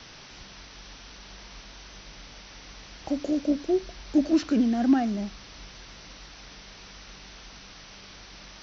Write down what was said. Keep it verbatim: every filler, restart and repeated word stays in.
ку-ку-ку-ку, кукушка ненормальная.